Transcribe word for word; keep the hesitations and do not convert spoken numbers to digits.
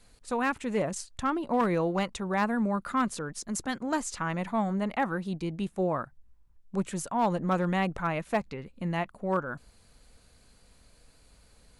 So after this, Tommy Oriole went to rather more concerts and spent less time at home than ever he did before, which was all that Mother Magpie effected in that quarter.